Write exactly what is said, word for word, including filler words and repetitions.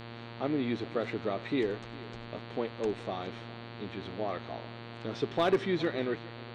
I'm going to use a pressure drop here of zero point zero five inches of water column. Now supply diffuser and